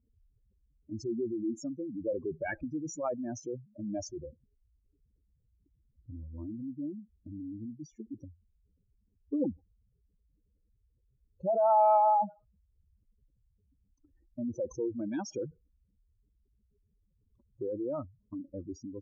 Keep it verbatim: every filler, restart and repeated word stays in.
And so you ever read something, you got to go back into the slide master and mess with it. I'm going to align them again, and then I'm going to distribute them. Boom. Ta-da! And if I close my master, there they are on every single